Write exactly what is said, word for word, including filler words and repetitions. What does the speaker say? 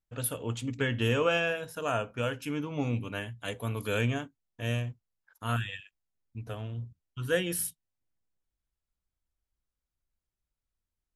a pessoa, o time perdeu é, sei lá, o pior time do mundo, né? Aí quando ganha é. Ah, é. Então. Mas é isso.